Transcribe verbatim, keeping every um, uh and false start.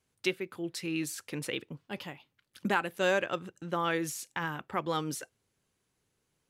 difficulties conceiving. Okay. About a third of those uh, problems